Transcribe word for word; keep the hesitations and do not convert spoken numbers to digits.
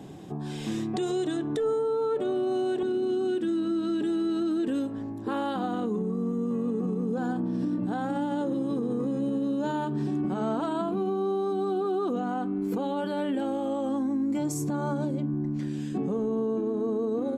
Do do do do do do do do. Ah ooh ah ah ooh ah ah ooh ah. For the longest time. Oh.